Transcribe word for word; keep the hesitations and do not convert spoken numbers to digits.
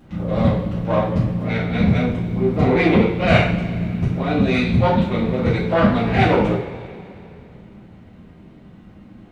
Uh, department, and, and, and we were going to leave it at that. When the spokesman for the department handled it,